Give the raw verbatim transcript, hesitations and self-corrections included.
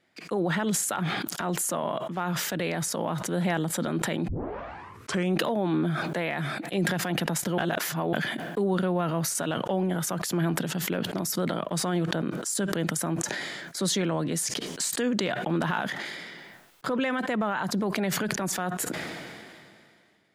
ohälsa. Alltså varför det är så att vi hela tiden tänker tänk om det inträffar en katastrof eller oroar oss eller ångrar saker som har hänt i det förflutna och så vidare. Och så har han gjort en superintressant sociologisk studie om det här. Problemet är bara att boken är fruktansvärt